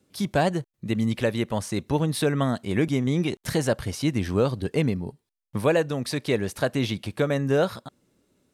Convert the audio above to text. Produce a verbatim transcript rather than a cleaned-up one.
Keypad, des mini-claviers pensés pour une seule main et le gaming, très apprécié des joueurs de M M O. Voilà donc ce qu'est le stratégique Commander.